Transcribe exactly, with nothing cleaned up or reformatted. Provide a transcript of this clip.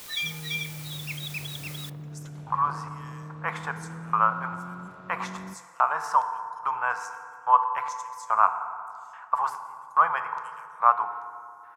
Concluzie excepțională în excepționale sau cu Dumnezeu, în mod excepțional. A fost noi medicul Radu